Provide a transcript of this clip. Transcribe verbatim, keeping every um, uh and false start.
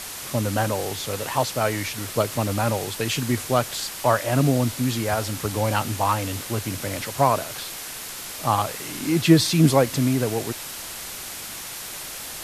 fundamentals, or that house values should reflect fundamentals. They should reflect our animal enthusiasm for going out and buying and flipping financial products. Uh, it just seems like to me that what we're